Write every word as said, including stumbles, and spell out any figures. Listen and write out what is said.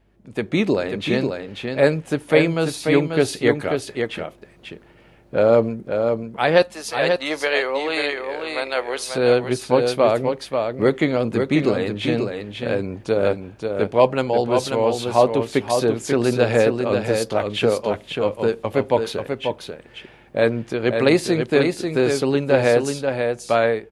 the Beetle engine, the Beetle engine and the famous, and the famous Junkers, aircraft, aircraft engine. Um, um, I had this I idea had very early, very early when I was, when uh, I was with, Volkswagen, uh, with Volkswagen, working on the working Beetle, on engine, the engine, and, uh, and uh, the problem the always problem was always how to fix how the cylinder head on the structure, structure of, of, the, of, a boxer, of a boxer engine. And replacing, and replacing the, the, the cylinder heads by